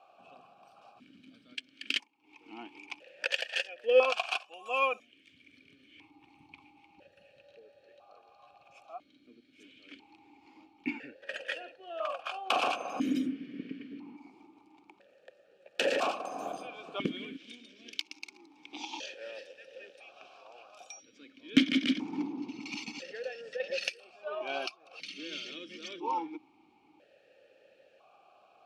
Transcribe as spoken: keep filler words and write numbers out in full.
All right. Full, full load.